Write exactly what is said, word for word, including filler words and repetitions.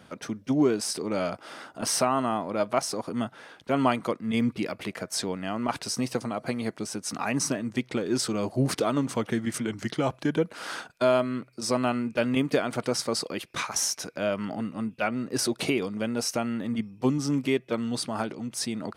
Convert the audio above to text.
Todoist oder Asana oder was auch immer, dann mein Gott, nehmt die Applikation, ja, und macht es nicht davon abhängig, ob das jetzt ein einzelner Entwickler ist oder ruft an und fragt, hey, wie viele Entwickler habt ihr denn? Ähm, sondern dann nehmt ihr einfach das, was euch passt, ähm, und, und dann ist okay. Und wenn das dann in die Bunsen geht, dann muss man halt umziehen. Okay,